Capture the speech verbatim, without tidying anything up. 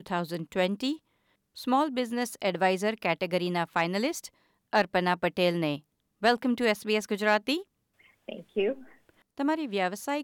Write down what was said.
twenty twenty small business adviser કેટેગરીના finalist અર્પના પટેલને. Welcome to SBS Gujarati. Thank you. તમારી વ્યાવસાયિક